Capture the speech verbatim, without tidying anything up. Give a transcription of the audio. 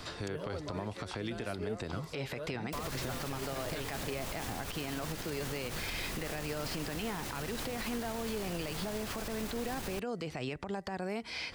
Eh, pues tomamos café literalmente, ¿no? Efectivamente, porque estamos tomando el café aquí en los estudios de, de Radio Sintonía. Abre usted agenda hoy en la isla de Fuerteventura, pero desde ayer por la tarde